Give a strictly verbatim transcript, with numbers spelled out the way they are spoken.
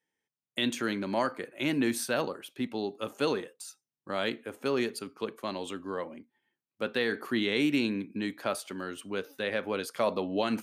entering the market, and new sellers, people, affiliates, right? Affiliates of ClickFunnels are growing, but they are creating new customers with, they have what is called the one